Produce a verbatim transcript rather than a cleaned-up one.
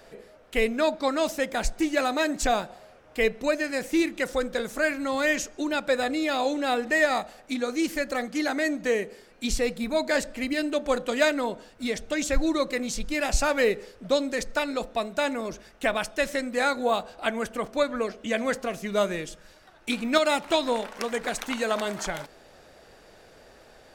que no conoce Castilla-La Mancha, que puede decir que Fuenteelfresno es una pedanía o una aldea y lo dice tranquilamente y se equivoca escribiendo Puertollano, y estoy seguro que ni siquiera sabe dónde están los pantanos que abastecen de agua a nuestros pueblos y a nuestras ciudades. Ignora todo lo de Castilla-La Mancha.